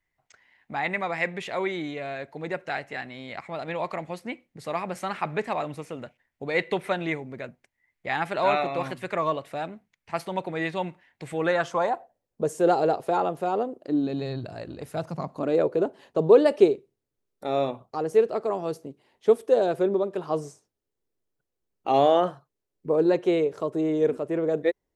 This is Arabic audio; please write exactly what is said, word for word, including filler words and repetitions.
مع اني ما بحبش قوي الكوميديا بتاعت يعني احمد امين واكرم حسني بصراحه، بس انا حبيتها بعد المسلسل ده وبقيت توب فان ليهم بجد. يعني انا في الاول كنت واخد اه فكره غلط، فاهم؟ كنت حاسس ان هم كوميديتهم طفوليه شويه، بس لا لا فعلا فعلا ال- ال- ال- الافيهات كانت عبقريه وكده. طب بقول لك ايه، اه على سيره اكرم حسني، شفت فيلم بنك الحظ؟ اه بقول لك ايه، خطير خطير بجد.